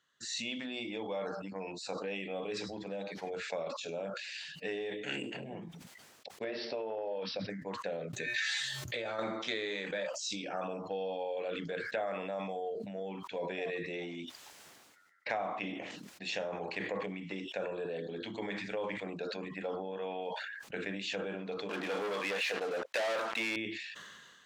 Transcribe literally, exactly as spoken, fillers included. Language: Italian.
Possibili, io guarda, ti dico, non saprei, non avrei saputo neanche come farcela. Eh. E questo è stato importante. E anche, beh, sì, amo un po' la libertà, non amo molto avere dei capi, diciamo, che proprio mi dettano le regole. Tu come ti trovi con i datori di lavoro? Preferisci avere un datore di lavoro, riesci ad adattarti?